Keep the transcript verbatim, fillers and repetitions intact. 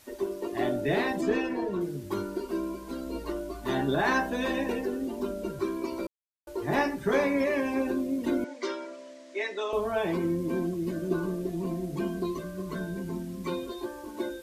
and dancing and laughing and praying in the rain.